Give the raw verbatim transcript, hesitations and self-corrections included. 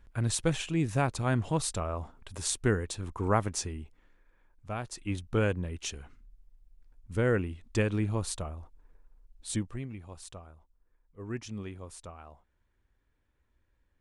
and especially that I am hostile to the spirit of gravity. That is bird nature. Verily, deadly hostile, supremely hostile, originally hostile.